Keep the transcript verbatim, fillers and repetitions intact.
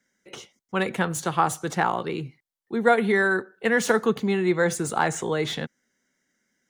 when it comes to hospitality. We wrote here, inner circle community versus isolation.